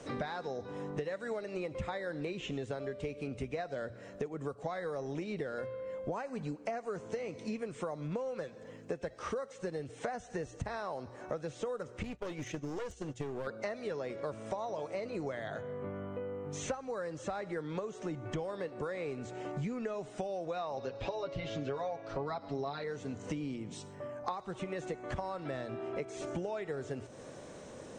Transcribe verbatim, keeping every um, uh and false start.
battle that everyone in the entire nation is undertaking together that would require a leader, why would you ever think, even for a moment, that the crooks that infest this town are the sort of people you should listen to or emulate or follow anywhere? Somewhere inside your mostly dormant brains, you know full well that politicians are all corrupt liars and thieves, opportunistic con men, exploiters, and